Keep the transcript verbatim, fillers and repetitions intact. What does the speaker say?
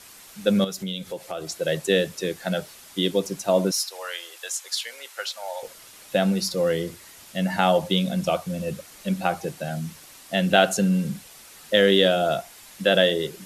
the most meaningful projects that I did, to kind of be able to tell this story, this extremely personal family story, and how being undocumented impacted them. And that's an area that I